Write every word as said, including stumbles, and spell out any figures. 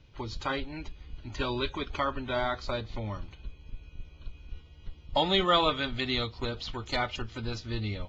was tightened until liquid carbon dioxide formed. Only relevant video clips were captured for this video.